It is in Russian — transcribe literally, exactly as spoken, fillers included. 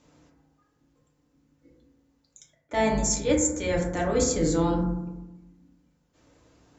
тайны следствия второй сезон